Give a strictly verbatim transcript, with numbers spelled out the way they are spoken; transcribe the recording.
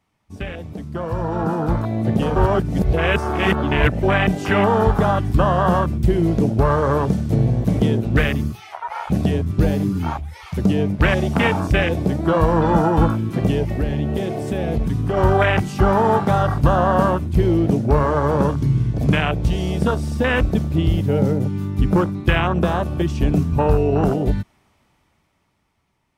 Said to go, forget what you tested, live when show God's love to the world. Get ready, get ready, get ready, get set to go. Get ready, get set to go and show God's love to the world. Now Jesus said to Peter, he put down that fishing pole.